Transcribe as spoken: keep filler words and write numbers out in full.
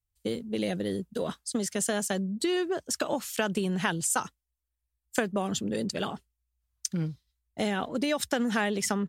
vi, vi lever i då. Som vi ska säga så här, du ska offra din hälsa för ett barn som du inte vill ha. Mm. Eh, och det är ofta den här liksom